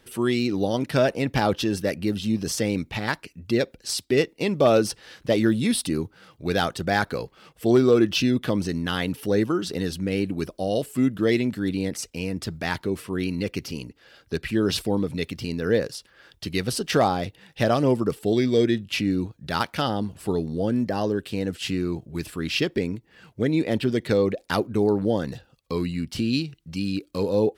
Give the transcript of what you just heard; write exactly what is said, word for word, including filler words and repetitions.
free long cut in pouches that gives you the same pack, dip, spit, and buzz that you're used to without tobacco. Fully Loaded Chew comes in nine flavors and is made with all food-grade ingredients and tobacco-free nicotine, the purest form of nicotine there is. To give us a try, head on over to fully loaded chew dot com for a one dollar can of chew with free shipping when you enter the code outdoor one, O U T D O O